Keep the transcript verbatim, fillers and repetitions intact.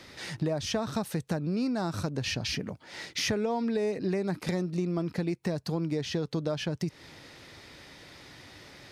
להשחף את הנינה החדשה שלו. שלום ללנה קרנדלין, מנכ"לית תיאטרון גשר, תודה שאת...